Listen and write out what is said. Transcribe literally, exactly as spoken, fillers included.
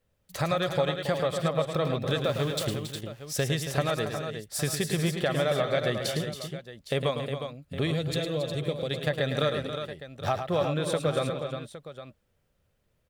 ସ୍ଥାନରେ ପରୀକ୍ଷା ପ୍ରଶ୍ନପତ୍ର ମୁଦ୍ରିତ ହେଉଛି ସେହି ସ୍ଥାନରେ ସିସିଟିଭି କ୍ୟାମେରା ଲଗାଯାଇଛି ଏବଂ ଦୁଇ ହଜାରରୁ ଅଧିକ ପରୀକ୍ଷା କେନ୍ଦ୍ରରେ ଧାତୁ ଅନ୍ୱେଷକ ଯନ୍ତ୍ର